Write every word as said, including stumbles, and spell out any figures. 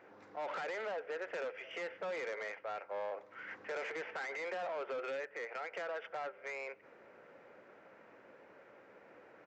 آخرین وضعیت ترافیکی سایر محورها: ترافیک سنگین در آزادراه تهران کرج قزوین،